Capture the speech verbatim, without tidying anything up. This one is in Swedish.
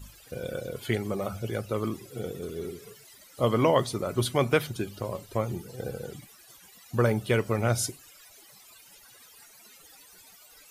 eh, filmerna rent över, eh, överlag så där, då ska man definitivt ta, ta en eh, blänkare på den här